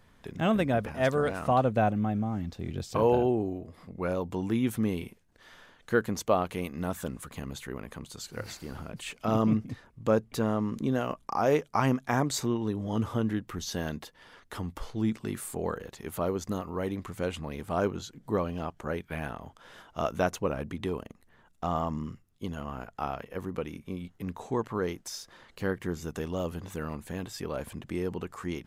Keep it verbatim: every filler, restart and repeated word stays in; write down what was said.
Didn't, I don't think I've ever around. thought of that in my mind until you just said oh, that. Oh, well, believe me, Kirk and Spock ain't nothing for chemistry when it comes to Starsky and Hutch. Um, but, um, you know, I, I am absolutely one hundred percent completely for it. If I was not writing professionally, if I was growing up right now, uh, that's what I'd be doing. Um, you know, I, I, everybody incorporates characters that they love into their own fantasy life, and to be able to create